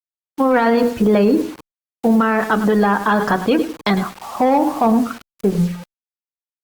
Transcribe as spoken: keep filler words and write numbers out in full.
Murali Pillai, Umar Abdullah Al-Khatib, and Ho Hong Sing.